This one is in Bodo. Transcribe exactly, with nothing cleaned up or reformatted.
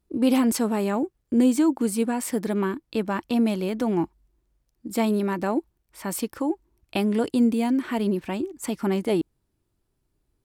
बिधान सभायाव नैजौ गुजिबा सोद्रोमा एबा एमएलए दङ, जायनि मादाव सासेखौ एंग्ल' इन्डियान हारिनिफ्राय सायख'नाय जायो।